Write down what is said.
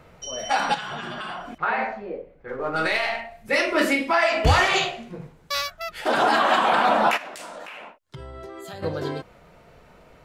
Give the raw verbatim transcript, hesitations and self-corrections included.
これはいということで全部失敗終わり最後まで見